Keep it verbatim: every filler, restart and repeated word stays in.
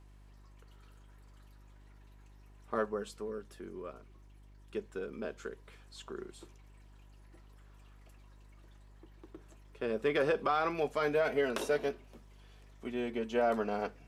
hardware store to uh, get the metric screws. Okay, I think I hit bottom. We'll find out here in a second if we did a good job or not.